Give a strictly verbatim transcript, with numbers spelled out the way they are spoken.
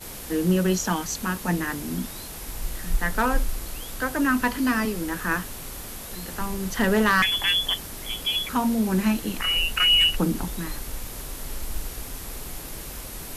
หรือมี resource มากกว่านั้นแต่ก็ก็กำลังพัฒนาอยู่นะคะมันก็ต้องใช้เวลาข้อมูลให้ เอ ไอ ผลออกมา